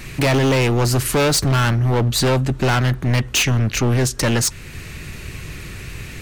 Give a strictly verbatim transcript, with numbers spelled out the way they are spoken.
Galilei was the first man who observed the planet Neptune through his telescope.